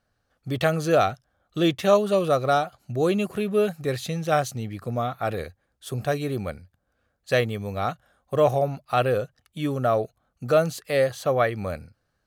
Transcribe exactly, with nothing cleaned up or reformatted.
बिथांजोआ लैथोआव जावजाग्रा बयनिख्रुयबो देरसिन जाहाजनि बिगुमा आरो सुंथागिरिमोन, जायनि मुङा रहम आरो इयुनाव गंज-ए-सवाई मोन।